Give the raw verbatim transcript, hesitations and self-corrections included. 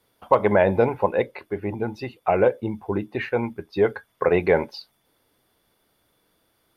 Die Nachbargemeinden von Egg befinden sich alle im politischen Bezirk Bregenz.